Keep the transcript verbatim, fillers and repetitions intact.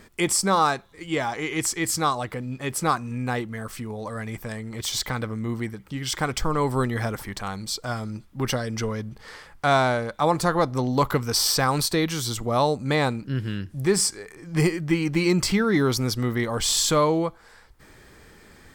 it's not, yeah, it's it's not like a, it's not nightmare fuel or anything. It's just kind of a movie that you just kind of turn over in your head a few times, um, which I enjoyed. Uh, I want to talk about the look of the sound stages as well. Man, mm-hmm. this the, the the interiors in this movie are so